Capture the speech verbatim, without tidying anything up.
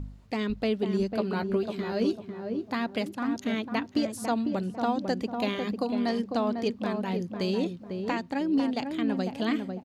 តាមពេលវេលាកំណត់រួចហើយតើព្រះសង្ឃអាចដាក់ពាក្យសុំបន្តទឹកដីការគង់នៅតទៀតបានដែរឬទេតើត្រូវមានលក្ខខណ្ឌអ្វីខ្លះ